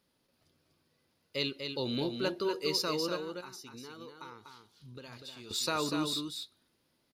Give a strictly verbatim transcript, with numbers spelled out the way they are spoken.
El omóplato es ahora asignado a "Brachiosaurus",